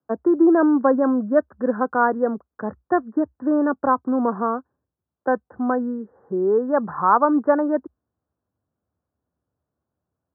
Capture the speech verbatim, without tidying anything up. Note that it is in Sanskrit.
प्रतिदिनं वयं यत् गृहकार्यं कर्तव्यत्वेन प्राप्नुमः तत् मयि हेयभावं जनयति।